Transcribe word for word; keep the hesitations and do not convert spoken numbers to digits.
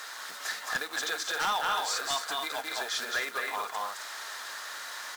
And it was just hours after the opposition Labour Party